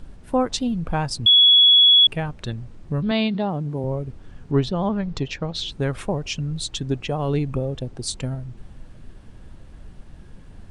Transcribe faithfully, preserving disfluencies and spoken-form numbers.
Fourteen passengers and the captain remained on board, resolving to trust their fortunes to the jolly boat at the stern.